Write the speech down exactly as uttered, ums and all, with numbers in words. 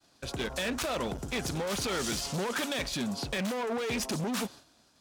And Tuttle, it's more service, more connections, and more ways to move